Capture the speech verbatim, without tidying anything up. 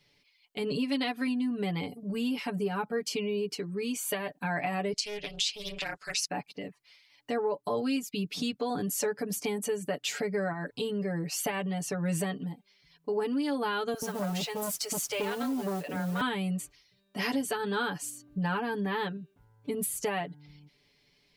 And even every new minute, we have the opportunity to reset our attitude and change our perspective. There will always be people and circumstances that trigger our anger, sadness, or resentment. But when we allow those emotions to stay on a loop in our minds, that is on us, not on them. Instead,